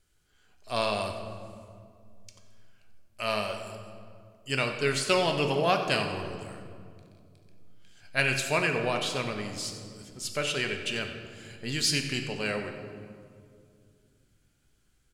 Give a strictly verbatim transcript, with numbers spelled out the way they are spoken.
Uh, uh, you know, they're still under the lockdown order there. And it's funny to watch some of these, especially at a gym, and you see people there with